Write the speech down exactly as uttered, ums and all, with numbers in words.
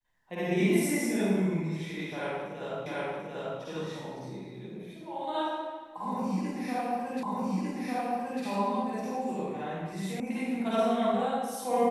Hani beyin sesine uygun bir şey şarkıda, şarkıda çalışmamız gerekiyor demiştim. Onlar ama iyi de bu şarkıları, ama iyi de bu şarkıları çalmak da çok zor. Yani müzisyen nitekim kazanan da